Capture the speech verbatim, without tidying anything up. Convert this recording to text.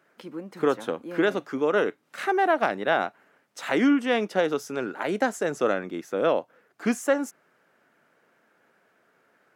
기분 들죠. 그렇죠. 예. 그래서 그거를 카메라가 아니라 자율주행차에서 쓰는 라이다 센서라는 게 있어요. 그 센서